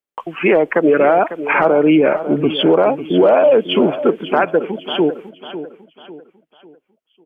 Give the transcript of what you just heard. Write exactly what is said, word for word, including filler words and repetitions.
وفيها كاميرا حرارية بالصورة وتشوف تتعدى فوق السوق.